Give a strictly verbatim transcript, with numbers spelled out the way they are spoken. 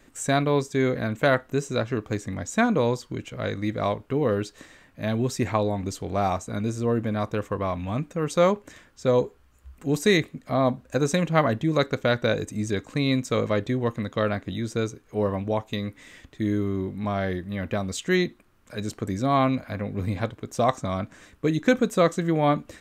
Sandals do. And in fact, this is actually replacing my sandals, which I leave outdoors, and we'll see how long this will last. And this has already been out there for about a month or so. So we'll see. Um, at the same time, I do like the fact that it's easy to clean. So if I do work in the garden, I could use this, or if I'm walking to my, you know, down the street, I just put these on. I don't really have to put socks on, but you could put socks if you want.